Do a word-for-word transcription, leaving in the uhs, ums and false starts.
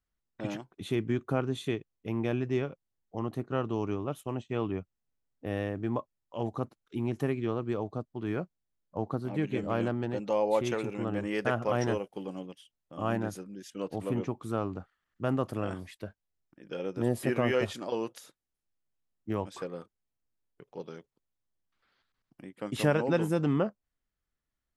Küçük He. şey büyük kardeşi engelli diye onu tekrar doğuruyorlar. Sonra şey oluyor. Ee, bir ma- avukat İngiltere gidiyorlar. Bir avukat buluyor. Avukata Ha, diyor ki biliyorum biliyorum. ailem beni Ben dava şey için açabilir miyim? kullanıyor. Beni yedek Ha, parça aynen. olarak kullanıyorlar. Ha, onu da Aynen. izledim de ismini O film hatırlamıyorum. çok güzeldi. Ben de Heh, hatırlamıyorum işte. idare eder. Neyse Bir rüya kanka. için ağıt Yok. mesela. Yok, o da yok. İyi kankam, ne İşaretler oldu? izledin mi?